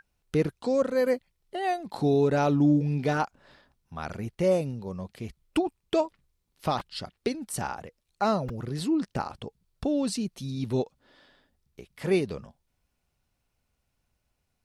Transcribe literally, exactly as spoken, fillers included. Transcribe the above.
percorrere è ancora lunga, ma ritengono che tutto faccia pensare a un risultato positivo e credono